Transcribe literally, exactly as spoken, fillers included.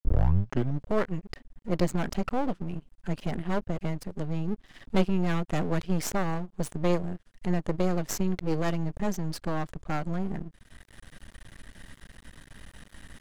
Good. Important. It does not take hold of me. I can't help it, answered Levin, making out that what he saw was the bailiff, and that the bailiff seemed to be letting the peasants go off the plowed land.